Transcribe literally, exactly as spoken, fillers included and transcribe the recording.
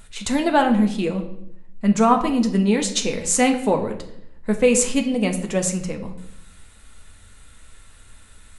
She turned about on her heel, and dropping into the nearest chair, sank forward, her face hidden against the dressing table.